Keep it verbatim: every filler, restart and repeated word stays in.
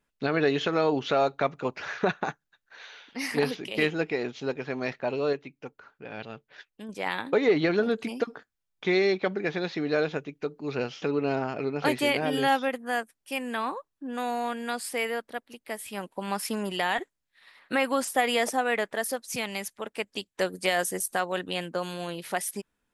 No, mira, yo solo usaba CapCut, que es, que es Ok, lo que es lo que se me descargó de TikTok, la verdad. ya, Oye, y hablando de ok. TikTok, ¿qué, qué aplicaciones similares a TikTok usas? ¿Alguna, algunas Oye, la adicionales? verdad que no, no, no sé de otra aplicación como similar. Me gustaría saber otras opciones porque TikTok ya se está volviendo muy fastidioso.